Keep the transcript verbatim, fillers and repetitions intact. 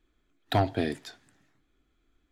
Tempête.